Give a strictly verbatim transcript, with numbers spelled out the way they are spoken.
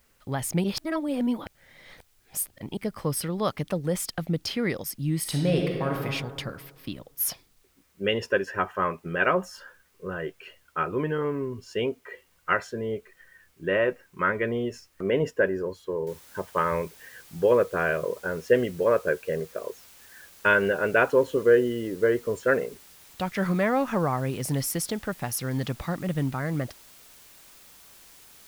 Les Let's take a closer look at the list of materials used to make artificial turf fields. Many studies have found metals like aluminum, zinc, arsenic, lead, manganese. Many studies also have found volatile and semi-volatile chemicals. And, and that's also very, very concerning. Doctor Homero Harari is an assistant professor in the Department of Environmental